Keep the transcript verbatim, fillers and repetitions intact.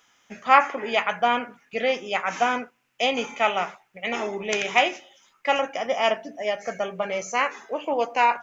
purple iyo cadaan gray iyo cadaan any color macnaha uu leeyahay colorka adi aragtid ayaad ka dalbanaysaa wuxuu wataa